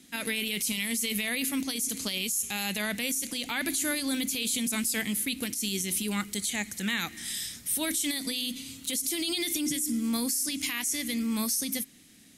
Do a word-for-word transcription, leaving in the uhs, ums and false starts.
about radio tuners. They vary from place to place. Uh, there are basically arbitrary limitations on certain frequencies if you want to check them out. Fortunately, just tuning into things is mostly passive and mostly